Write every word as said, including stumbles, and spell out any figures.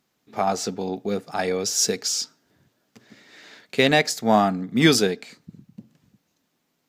possible with i O S six. Okay, next one, music.